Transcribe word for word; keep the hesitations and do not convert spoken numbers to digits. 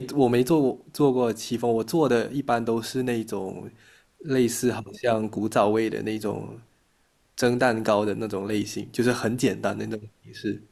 我没做过做过戚风，我做的一般都是那种类似好像古早味的那种蒸蛋糕的那种类型，就是很简单的那种形式。